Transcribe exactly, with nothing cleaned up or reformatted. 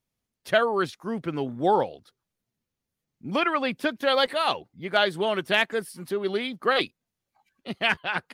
terrorist group in the world. Literally took their, like, oh, you guys won't attack us until we leave? Great.